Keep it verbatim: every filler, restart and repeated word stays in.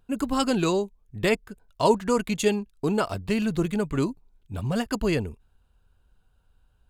వెనుక భాగంలో deck, outdoor kitchen ఉన్న అద్దె ఇల్లు దొరికినప్పుడు నమ్మలేకపోయాను.